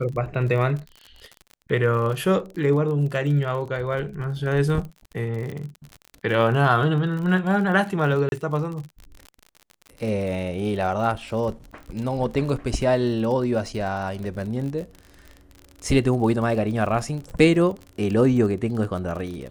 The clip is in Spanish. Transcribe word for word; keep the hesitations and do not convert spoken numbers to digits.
bastante mal. Pero yo le guardo un cariño a Boca igual, más allá de eso. Eh, pero nada, me, me, me da una lástima lo que le está pasando. Eh, y la verdad, yo no tengo especial odio hacia Independiente. Sí le tengo un poquito más de cariño a Racing, pero el odio que tengo es contra River.